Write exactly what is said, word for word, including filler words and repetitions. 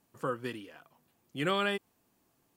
for a video. You know what I mean?